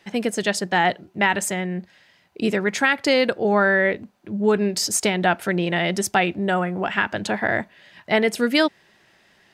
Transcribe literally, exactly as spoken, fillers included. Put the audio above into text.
I think it suggested that Madison either retracted or wouldn't stand up for Nina despite knowing what happened to her. And it's revealed